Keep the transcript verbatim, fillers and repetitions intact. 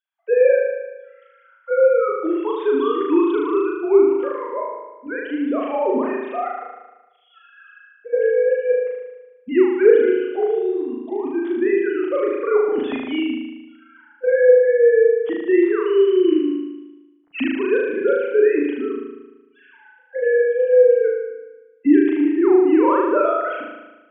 Uma semana, duas semanas depois, não é que já rola mais, saca? E eu vejo isso como, como decidência justamente para eu conseguir é, que tenha um tipo de atividade diferente, né? É, e assim, eu, eu ainda